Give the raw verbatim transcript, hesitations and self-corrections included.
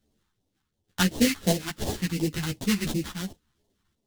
Als Sinnvoll hat auch für die Literatur geliefert,